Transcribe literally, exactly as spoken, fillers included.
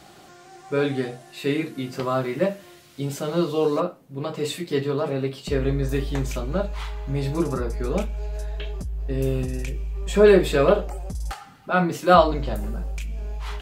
bölge, şehir itibariyle insanı zorla buna teşvik ediyorlar. Hele ki çevremizdeki insanlar mecbur bırakıyorlar. Ee, şöyle bir şey var. Ben bir silah aldım kendime.